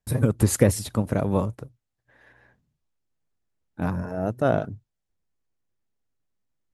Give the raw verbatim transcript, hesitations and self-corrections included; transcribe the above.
Tu esquece de comprar a volta. Ah, tá.